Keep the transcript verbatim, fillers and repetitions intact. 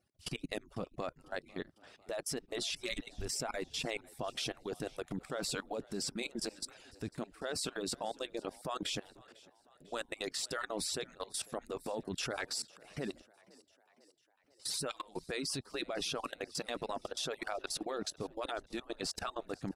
key input button right here. That's initiating the sidechain function within the compressor. What this means is the compressor is only going to function when the external signals from the vocal tracks hit it. So basically, by showing an example, I'm going to show you how this works, but what I'm doing is telling the compressor